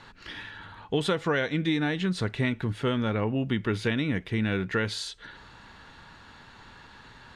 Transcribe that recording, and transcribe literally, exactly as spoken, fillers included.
Also, for our Indian agents, I can confirm that I will be presenting a keynote address